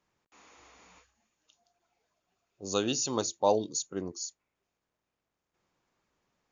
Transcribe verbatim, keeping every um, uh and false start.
зависимость палм спрингс